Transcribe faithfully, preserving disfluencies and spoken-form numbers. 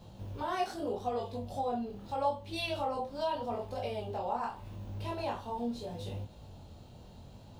ไม่คือหนูเคารพทุกคนเคารพพี่เคารพเพื่อนเคารพตัวเองแต่ว่าแค่ไม่อยากเข้าห้องเชียร์เฉย